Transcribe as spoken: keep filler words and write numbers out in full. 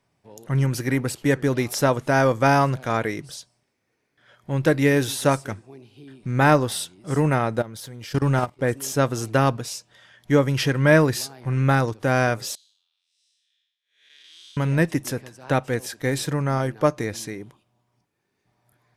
un jums gribas piepildīt sava tēva vēlna kārības. Un tad Jēzus saka, melus runādams viņš runā pēc savas dabas, jo viņš ir melis un melu tēvs. Man neticat, tāpēc, ka es runāju patiesību.